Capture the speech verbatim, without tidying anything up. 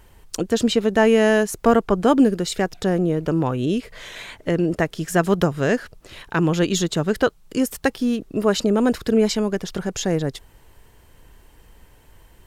Też mi się wydaje sporo podobnych doświadczeń do moich, takich zawodowych, a może i życiowych. To jest taki właśnie moment, w którym ja się mogę też trochę przejrzeć.